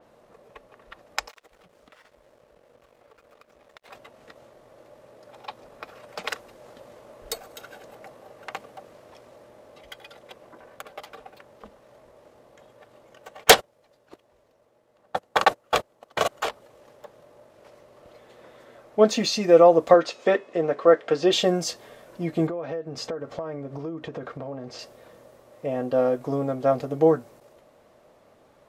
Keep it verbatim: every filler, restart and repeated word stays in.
Once you see that all the parts fit in the correct positions, you can go ahead and start applying the glue to the components and uh, gluing them down to the board.